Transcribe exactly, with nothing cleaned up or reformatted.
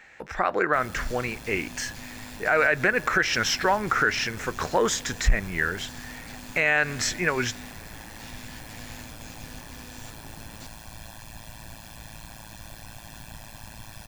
Probably around twenty-eight. I, I'd been a Christian, a strong Christian, for close to ten years, and you know, it was.